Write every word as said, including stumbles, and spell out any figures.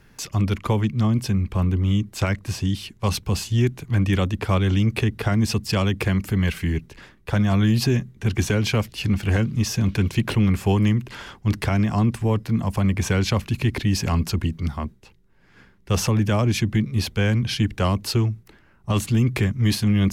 An der Covid neunzehn Pandemie zeigte sich, was passiert, wenn die radikale Linke keine sozialen Kämpfe mehr führt, keine Analyse der gesellschaftlichen Verhältnisse und Entwicklungen vornimmt und keine Antworten auf eine gesellschaftliche Krise anzubieten hat. Das Solidarische Bündnis Bern schrieb dazu: Als Linke müssen wir uns